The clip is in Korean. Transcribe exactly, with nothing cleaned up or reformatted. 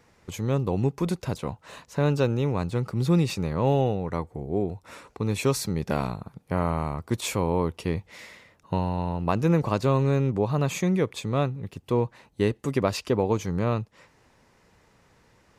주면 너무 뿌듯하죠. 사연자님 완전 금손이시네요 라고 보내주셨습니다. 야, 그쵸. 이렇게 어, 만드는 과정은 뭐 하나 쉬운 게 없지만 이렇게 또 예쁘게 맛있게 먹어주면